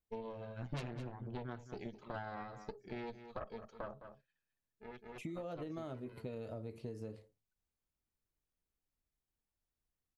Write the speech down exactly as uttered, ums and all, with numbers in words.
Les mains, c'est ultra, c'est ultra, ultra. Tu auras des mains avec, euh, avec les ailes.